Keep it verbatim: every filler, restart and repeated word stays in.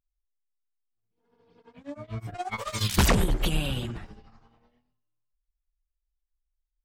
Speed game.